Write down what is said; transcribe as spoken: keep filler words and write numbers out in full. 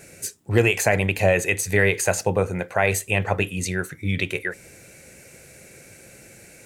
It's really exciting because it's very accessible both in the price and probably easier for you to get your